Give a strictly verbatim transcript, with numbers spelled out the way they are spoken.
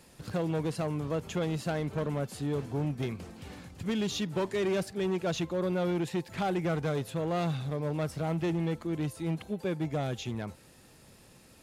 ხელ მოგესალმებათ ჩვენი საინფორმაციო გუნდი. თბილისში ბოკერიას კლინიკაში კორონავირუსით ქალი გარდაიცვალა, რომელმაც რამდენიმე კვირის წინ ტყუპები გააჩინა.